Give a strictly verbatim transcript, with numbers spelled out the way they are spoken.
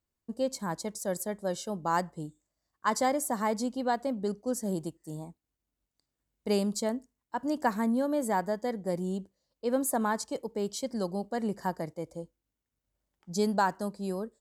उनके छाछठ सड़सठ वर्षों बाद भी आचार्य सहाय जी की बातें बिल्कुल सही दिखती हैं। प्रेमचंद अपनी कहानियों में ज़्यादातर गरीब एवं समाज के उपेक्षित लोगों पर लिखा करते थे। जिन बातों की ओर